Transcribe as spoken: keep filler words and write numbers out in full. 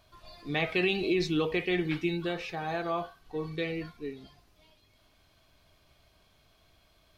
Makaring is located within the Shire of Cowdenbery.